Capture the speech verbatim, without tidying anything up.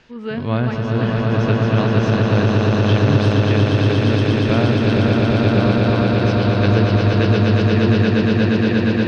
Ouais, c'est ça, c'est ça, ce genre de scène, heu, j'ai vu aussi que Sabrina le Cléopâtre, heu, qu'est-ce qui patati patata.